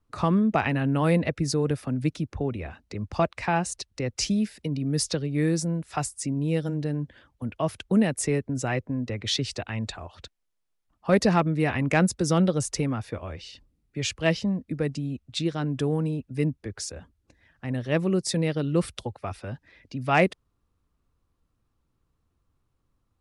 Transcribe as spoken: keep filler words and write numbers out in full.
Willkommen bei einer neuen Episode von Wikipedia, dem Podcast, der tief in die mysteriösen, faszinierenden und oft unerzählten Seiten der Geschichte eintaucht. Heute haben wir ein ganz besonderes Thema für euch. Wir sprechen über die Girandoni-Windbüchse, eine revolutionäre Luftdruckwaffe, die weit